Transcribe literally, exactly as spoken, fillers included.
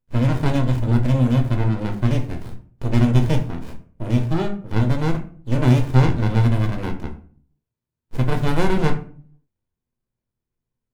Tuvieron años de su matrimonio fueron muy felices. Tuvieron dos hijos, un hijo, Voldemort, y una hija, la madre de Harry. Se trasladaron a